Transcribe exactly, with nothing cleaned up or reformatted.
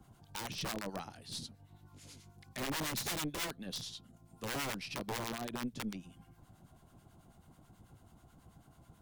I shall arise. And when I sit in darkness, the Lord shall be a light unto me.